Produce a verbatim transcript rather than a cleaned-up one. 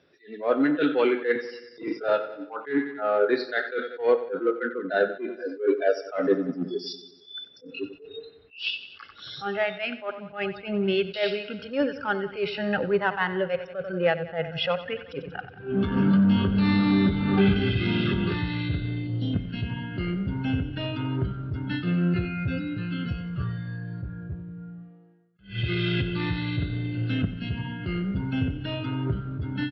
Environmental pollutants is an important uh, risk factor for development of diabetes as well as cardiac diseases. Thank you. All right, very important points being made there. We'll continue this conversation with our panel of experts on the other side of a short break. Stay with us.